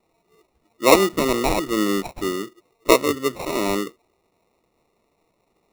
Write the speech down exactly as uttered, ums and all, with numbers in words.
Then you can imagine these two, covered with sand,